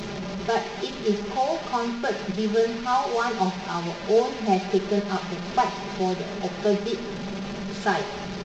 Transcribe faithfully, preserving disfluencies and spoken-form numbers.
but it is cold comfort given how one of our own has taken up the fight for the opposite side.